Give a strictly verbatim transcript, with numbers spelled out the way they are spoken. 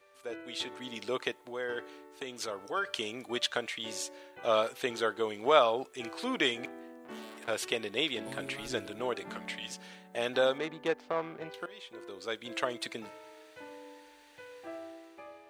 that we should really look at where things are working, which countries uh, things are going well, including uh, Scandinavian countries and the Nordic countries, and uh, maybe get some inspiration of those. I've been trying to con-